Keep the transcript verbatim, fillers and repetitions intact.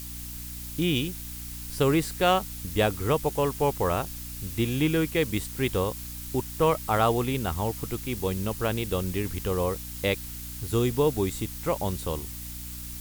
ই সৰিস্কা ব্যাঘ্ৰ প্ৰকল্পৰ পৰা দিল্লীলৈকে বিস্তৃত উত্তৰ আৰাৱলী নাহৰফুটুকী বন্যপ্ৰাণী দণ্ডিৰ ভিতৰৰ এক জৈৱ বৈচিত্ৰ্য অঞ্চল।